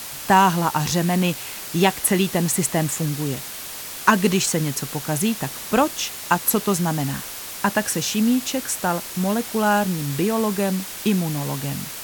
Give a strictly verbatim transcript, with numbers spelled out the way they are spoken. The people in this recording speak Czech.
táhla a řemeny, jak celý ten systém funguje. A když se něco pokazí, tak proč a co to znamená? A tak se Šimíček stal molekulárním biologem, imunologem.